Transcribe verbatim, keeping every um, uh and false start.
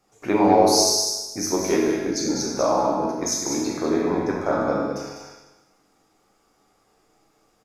Plymouth is located within the town but is politically independent.